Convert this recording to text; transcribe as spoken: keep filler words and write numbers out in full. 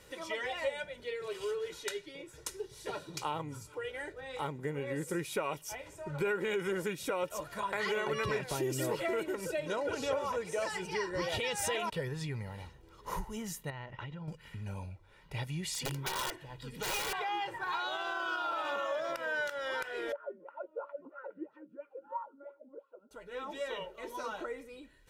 The Jerry cam and get her like really shaky. I'm Springer. I'm gonna do three shots. They're gonna do three shots, oh, God. and then I'm gonna make cheese for them. No one knows what Gus is doing. We can't say. Carrie, this is you and me right now. Who is that? I don't know. Have you seen? Jackie? Yes! Oh! That's right. They did. It's so crazy.